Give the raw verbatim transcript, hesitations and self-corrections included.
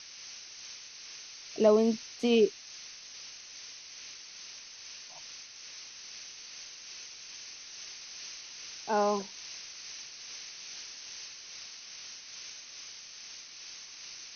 لو انت اه